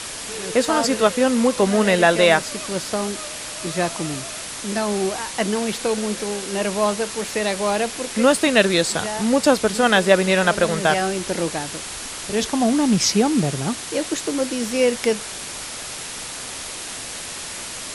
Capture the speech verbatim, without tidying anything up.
Es una situación muy común en la aldea. No estoy nerviosa. Muchas personas ya vinieron a preguntar. Pero es como una misión, ¿verdad? Yo costumo decir que